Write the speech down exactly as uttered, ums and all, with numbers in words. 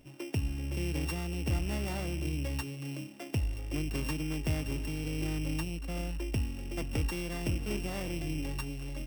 तेरे जाने का मलाल भी नहीं है, मुंतज़िर में था जो तेरे आने का, अब तो तेरा इंतजार ही नहीं है।